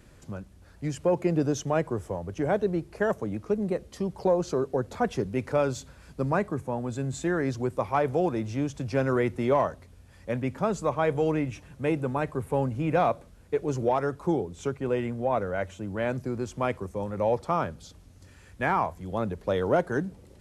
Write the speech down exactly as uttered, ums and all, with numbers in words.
You spoke into this microphone, but you had to be careful. You couldn't get too close or, or touch it because the microphone was in series with the high voltage used to generate the arc. And because the high voltage made the microphone heat up, it was water cooled. Circulating water actually ran through this microphone at all times. Now, if you wanted to play a record,